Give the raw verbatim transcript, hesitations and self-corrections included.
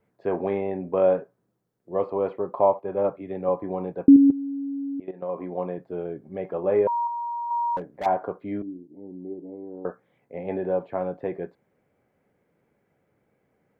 to win, but Russell Westbrook coughed it up. He didn't know if he wanted to. He didn't know if he wanted to make a layup. Got confused in midair and ended up trying to take a